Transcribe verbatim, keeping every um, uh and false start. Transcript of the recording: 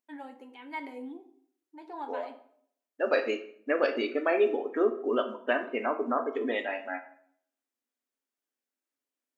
rồi tình cảm gia đình, nói chung là Ủa, vậy. nếu vậy thì nếu vậy thì cái mấy cái bộ trước của Lật Mặt Tám thì nó cũng nói về chủ đề này mà.